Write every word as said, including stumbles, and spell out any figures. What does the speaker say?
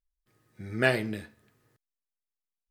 mijne